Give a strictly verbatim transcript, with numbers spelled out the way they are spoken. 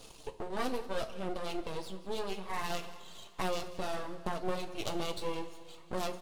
wonderful at handling those really high I S O, about noisy images, where I